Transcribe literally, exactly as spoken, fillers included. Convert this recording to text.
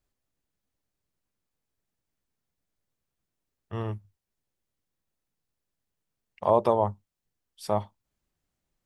امم. اه طبعا. صح.